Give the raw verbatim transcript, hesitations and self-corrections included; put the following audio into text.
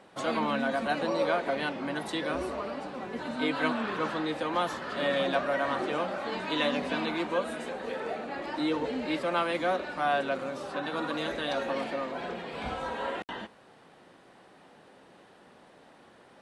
Eso como en la carrera técnica, que había menos chicas, y profundizó más eh, la programación y la dirección de equipos, y hizo una beca para la realización de contenidos de la formación.